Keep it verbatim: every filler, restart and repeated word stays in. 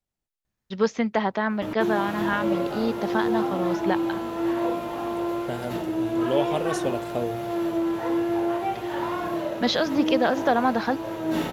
بص انت هتعمل كذا وانا هعمل ايه، اتفقنا خلاص، لا. فهمت فهمت. اللي هو حرص ولا تحول. مش قصدي كده، قصدي طالما دخلت